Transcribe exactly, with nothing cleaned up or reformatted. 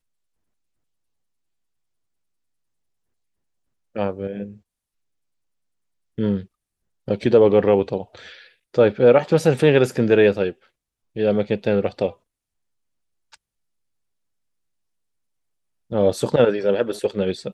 تعبان. امم اكيد ابقى اجربه طبعا. طيب آه، رحت مثلا فين غير اسكندريه؟ طيب ايه اماكن تاني رحتها؟ اه السخنه لذيذه، انا بحب السخنه أوي.